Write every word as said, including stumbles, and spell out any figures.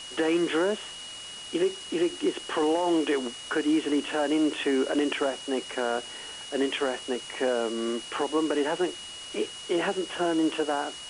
dangerous. If it, if it is prolonged, it could easily turn into an interethnic uh, an interethnic um, problem. But it hasn't it, it hasn't turned into that